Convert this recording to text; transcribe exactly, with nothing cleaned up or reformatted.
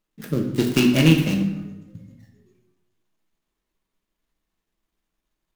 It could just be anything.